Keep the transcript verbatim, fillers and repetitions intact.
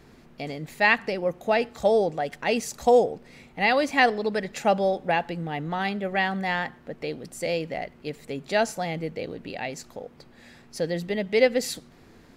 And in fact, they were quite cold, like ice cold. And I always had a little bit of trouble wrapping my mind around that, but they would say that if they just landed, they would be ice cold. So there's been a bit of a